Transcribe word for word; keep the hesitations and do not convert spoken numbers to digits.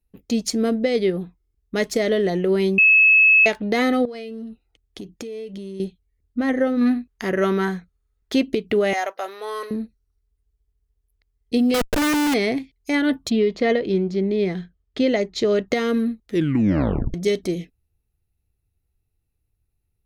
tic mabeco macalo lalweny wek dano weng kitegi marom aroma ki pi twero pa mon inge kanne en otiyo calo inginia ki laco tam pa jeti.